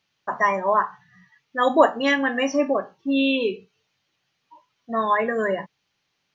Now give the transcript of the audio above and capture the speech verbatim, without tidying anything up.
ปัจจัยแล้วอะแล้วบทเนี่ยมันไม่ใช่บทที่น้อยเลยอะ